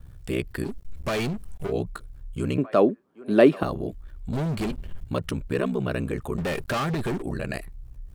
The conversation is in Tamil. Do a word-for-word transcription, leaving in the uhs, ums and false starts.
தேக்கு, பைன், ஓக், யுனிங்தவ், லைஹாவோ, மூங்கில் மற்றும் பிரம்பு மரங்கள் கொண்ட காடுகள் உள்ளன.